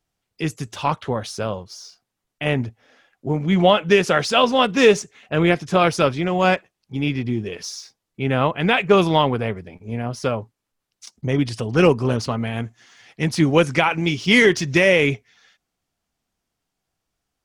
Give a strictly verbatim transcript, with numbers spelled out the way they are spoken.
is to talk to ourselves. And when we want this, ourselves want this, and we have to tell ourselves, you know what, you need to do this, you know, and that goes along with everything, you know. So maybe just a little glimpse, my man, into what's gotten me here today.